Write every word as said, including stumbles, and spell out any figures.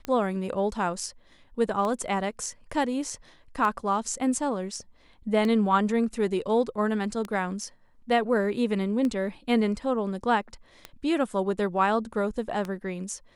exploring the old house, with all its attics, cuddies, cocklofts, and cellars, then in wandering through the old ornamental grounds, that were, even in winter, and in total neglect, beautiful with their wild growth of evergreens,